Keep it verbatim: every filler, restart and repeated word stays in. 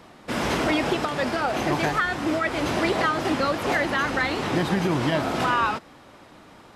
where you keep all the goats. Because okay. you have more than three thousand goats here, is that right? Yes, we do, yes. Wow.